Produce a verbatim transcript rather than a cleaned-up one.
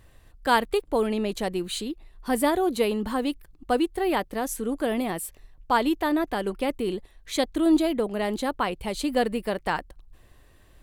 कार्तिक पौर्णिमेच्या दिवशी हजारो जैन भाविक पवित्र यात्रा सुरू करण्यास पालिताना तालुक्यातील शत्रुंजय डोंगरांच्या पायथ्याशी गर्दी करतात.